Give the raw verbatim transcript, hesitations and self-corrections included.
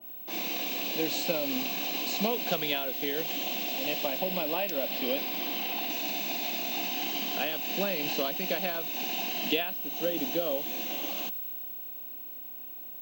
there's some smoke coming out of here, and if I hold my lighter up to it, I have flame, so I think I have gas that's ready to go.